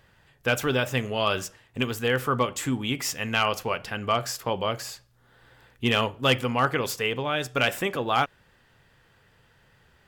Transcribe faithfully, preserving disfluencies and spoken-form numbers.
That's where that thing was. And it was there for about two weeks. And now it's what, ten bucks, twelve bucks? You know, like the market will stabilize. But I think a lot.